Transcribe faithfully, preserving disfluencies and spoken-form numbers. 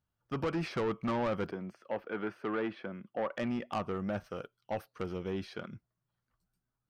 The body showed no evidence of evisceration or any other method of preservation.